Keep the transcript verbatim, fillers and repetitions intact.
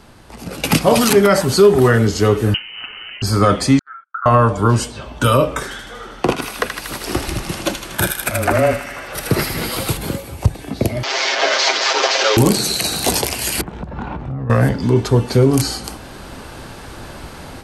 Hopefully they got some silverware in this joker. This is our T carved roast duck. All right. All right, little tortillas.